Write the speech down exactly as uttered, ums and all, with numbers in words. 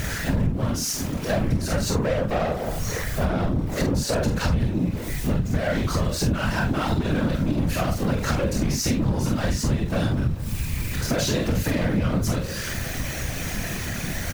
once everything starts to ramp up, um, it'll start to come in like very close and not have not literally like medium shots, but like cut it to these singles and isolate them. And especially at the fair, you know, it's like